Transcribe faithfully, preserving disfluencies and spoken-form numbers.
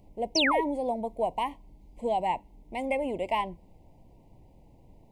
แล้วปีหน้ามึงจะลงประกวดปะเผื่อแบบแม่งได้ไปอยู่ด้วยกัน